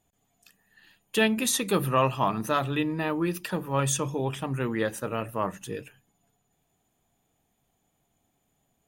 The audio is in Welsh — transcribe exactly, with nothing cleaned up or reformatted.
Dengys y gyfrol hon ddarlun newydd cyfoes o holl amrywiaeth yr arfordir.